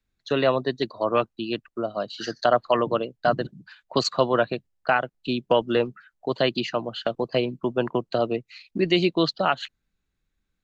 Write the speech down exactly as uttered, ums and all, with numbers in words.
Actually আমাদের যে ঘরোয়া ক্রিকেট গুলা হয় সেসব তারা ফলো করে, তাদের খোঁজ খবর রাখে, কার কি প্রবলেম, কোথায় কি সমস্যা, কোথায় ইমপ্রুভমেন্ট করতে হবে। বিদেশি কোচ তো